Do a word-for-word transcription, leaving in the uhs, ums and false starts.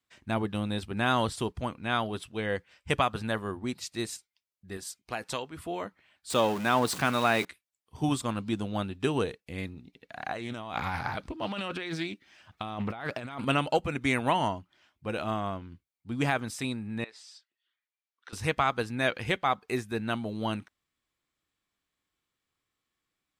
Now we're doing this, but now it's to a point now it's where hip hop has never reached this this plateau before. So now it's kind of like, who's gonna be the one to do it? And I, you know, I, I put my money on Jay-Z, um, but I and I'm and I'm open to being wrong. But um, we, we haven't seen this because hip hop is never hip hop is the number one